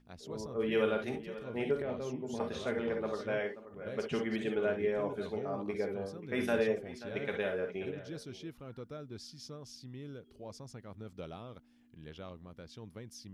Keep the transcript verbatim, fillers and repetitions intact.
À तो ये वाला थी। नहीं तो क्या होता है उनको बहुत स्ट्रगल करना पड़ता है, बच्चों की भी ज़िम्मेदारी है, ऑफ़िस में काम भी करना है, कई सारे दिक्कतें आ जाती हैं। Le budget se chiffre à un total de six cent six mille trois cent cinquante-neuf dollars, une légère augmentation de vingt-six